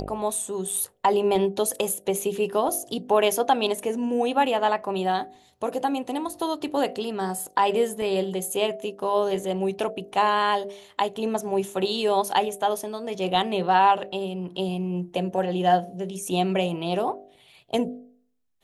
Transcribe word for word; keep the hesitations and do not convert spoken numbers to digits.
como sus alimentos específicos y por eso también es que es muy variada la comida, porque también tenemos todo tipo de climas. Hay desde el desértico, desde muy tropical, hay climas muy fríos, hay estados en donde llega a nevar en, en temporalidad de diciembre, enero.